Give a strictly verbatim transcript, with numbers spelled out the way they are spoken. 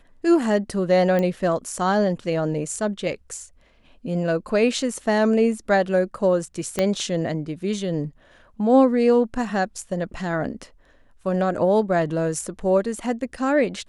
who had till then only felt silently on these subjects. In loquacious families, Bradlaugh caused dissension and division, more real perhaps than apparent, for not all Bradlaugh's supporters had the courage